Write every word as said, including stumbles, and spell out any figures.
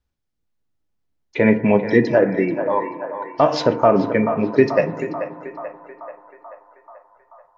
كانت مدتها قد ايه؟ اه، اقصر حرب كانت مدتها قد ايه؟